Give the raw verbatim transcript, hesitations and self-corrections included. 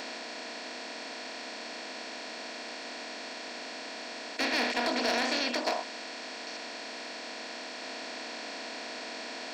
Hmm, aku juga masih itu kok.